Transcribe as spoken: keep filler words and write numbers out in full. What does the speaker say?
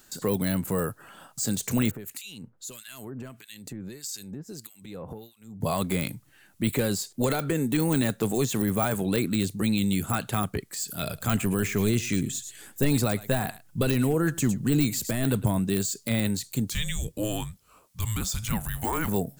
program for since twenty fifteen. So now we're jumping into this, and this is going to be a whole new ball game. Because what I've been doing at the Voice of Revival lately is bringing you hot topics, uh, controversial issues, things like that. But in order to really expand upon this and continue on the message of revival,